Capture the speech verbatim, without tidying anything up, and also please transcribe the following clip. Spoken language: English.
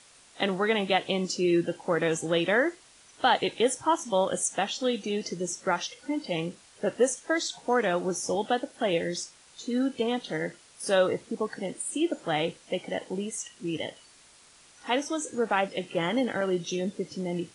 and we're going to get into the quartos later, but it is possible, especially due to this brushed printing, that this first quarto was sold by the players to Danter, so if people couldn't see the play, they could at least read it. Titus was revived again in early June fifteen ninety-four.